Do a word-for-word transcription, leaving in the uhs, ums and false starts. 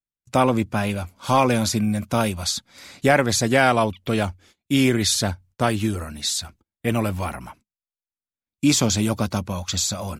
Talvipäivä, haaleansininen taivas, järvessä jäälauttoja, Iirissä tai Huronissa. En ole varma. Iso se joka tapauksessa on.